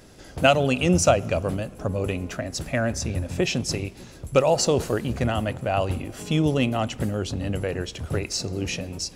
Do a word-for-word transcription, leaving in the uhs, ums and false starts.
not only inside government, promoting transparency and efficiency, but also for economic value, fueling entrepreneurs and innovators to create solutions